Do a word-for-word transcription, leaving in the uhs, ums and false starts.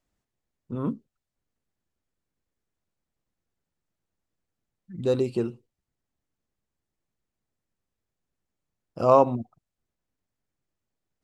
مم. ده ليه كده؟ اه.